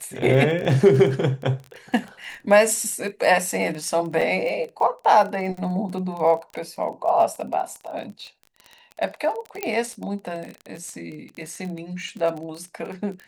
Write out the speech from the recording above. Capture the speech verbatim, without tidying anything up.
É. Mas, é assim, eles são bem cotados aí no mundo do rock, o pessoal gosta bastante. É porque eu não conheço muito esse, esse nicho da música